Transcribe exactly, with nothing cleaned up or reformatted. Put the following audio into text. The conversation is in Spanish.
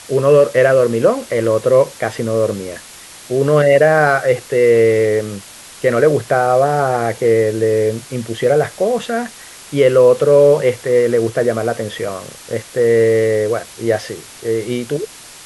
Uno era dormilón, el otro casi no dormía. Uno era este que no le gustaba que le impusieran las cosas y el otro este le gusta llamar la atención. Este, bueno, y así. Eh, ¿y tú?